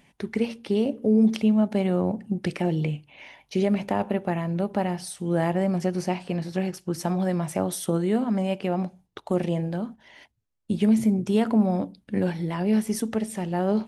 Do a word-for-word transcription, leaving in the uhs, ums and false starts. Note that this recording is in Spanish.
¿Tú crees que hubo un clima pero impecable? Yo ya me estaba preparando para sudar demasiado. Tú sabes que nosotros expulsamos demasiado sodio a medida que vamos corriendo. Y yo me sentía como los labios así súper salados